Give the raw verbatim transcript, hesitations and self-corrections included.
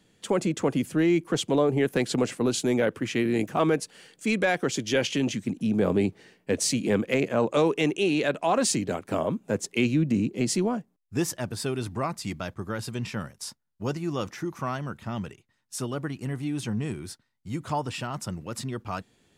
twenty twenty-three. Chris Malone here. Thanks so much for listening. I appreciate any comments, feedback, or suggestions. You can email me at C M A L O N E at Audacy dot com. That's A U D A C Y. This episode is brought to you by Progressive Insurance. Whether you love true crime or comedy, celebrity interviews or news, you call the shots on what's in your pod.